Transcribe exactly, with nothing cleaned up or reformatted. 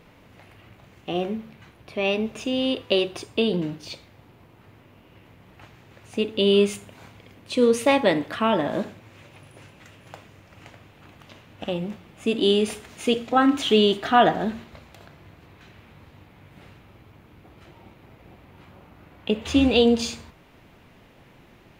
and twenty-eight inch. This is two seven color, and this is six one three color. eighteen inch.